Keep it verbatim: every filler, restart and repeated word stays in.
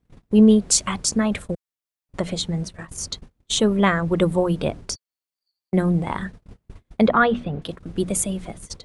We meet at nightfall, the Fisherman's Rest. Chauvelin would avoid it, known there, and I think it would be the safest.